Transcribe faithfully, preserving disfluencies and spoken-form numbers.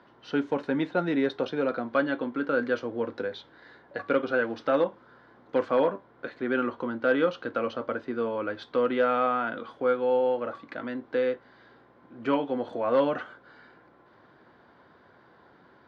Soy Force Mithrandir y esto ha sido la campaña completa del Gears of War tres. Espero que os haya gustado. Por favor, escribid en los comentarios qué tal os ha parecido la historia, el juego, gráficamente, yo como jugador.